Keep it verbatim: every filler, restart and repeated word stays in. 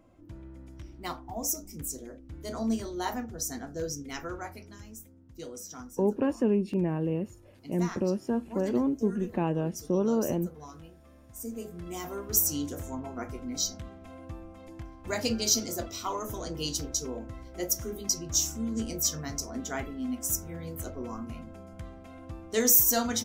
Now also consider that only eleven percent of those never recognized feel a strong sense Obras of belonging. originales In en fact, prosa fueron publicadas solo en say they've never received a formal recognition. Recognition is a powerful engagement tool that's proving to be truly instrumental in driving an experience of belonging. There's so much